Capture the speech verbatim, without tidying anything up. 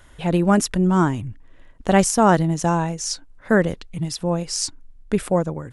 Had he once been mine, that I saw it in his eyes, heard it in his voice, before the word